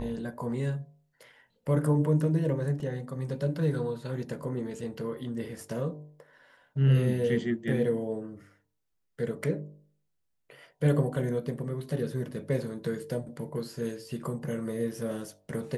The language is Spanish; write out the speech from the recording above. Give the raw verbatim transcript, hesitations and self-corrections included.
eh, la comida. Porque un punto donde yo no me sentía bien comiendo tanto, digamos, ahorita comí me siento indigestado. Mm, sí, sí, eh, entiendo. pero, ¿pero qué? Pero como que al mismo tiempo me gustaría subir de peso, entonces tampoco sé si comprarme esas proteínas